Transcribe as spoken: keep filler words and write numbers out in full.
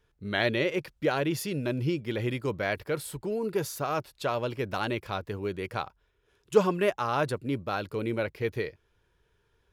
میں نے ایک پیاری سی ننھی گلہری کو بیٹھ کر سکون کے ساتھ چاول کے دانے کھاتے ہوئے دیکھا جو ہم نے آج اپنی بالکونی میں رکھے تھے۔